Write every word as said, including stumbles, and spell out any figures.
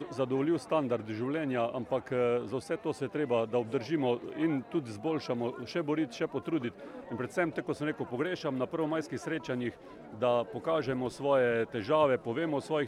zadovoljiv standard življenja, ampak za vse to se je treba, da obdržimo in tudi zboljšamo, še boriti, še potruditi. In predvsem, tako sem rekel, pogrešam na prvomajskih srečanjih, da pokažemo svoje težave, povemo o svojih